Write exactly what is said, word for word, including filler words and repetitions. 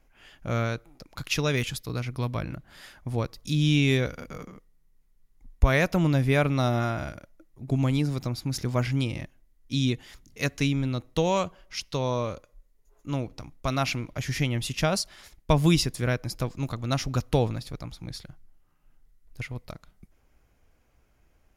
как человечество даже глобально. Вот. И поэтому, наверное, гуманизм в этом смысле важнее. И это именно то, что, ну, там, по нашим ощущениям сейчас, повысит вероятность того, ну, как бы нашу готовность в этом смысле. Даже вот так.